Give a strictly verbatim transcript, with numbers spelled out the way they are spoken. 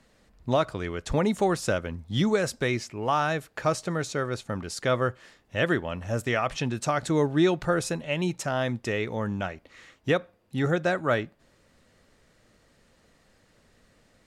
Luckily, with twenty-four seven U S-based live customer service from Discover, everyone has the option to talk to a real person anytime, day or night. Yep, you heard that right.